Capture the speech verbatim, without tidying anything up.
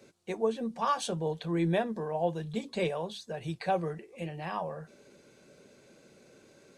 It was impossible to remember all the details that he covered in an hour.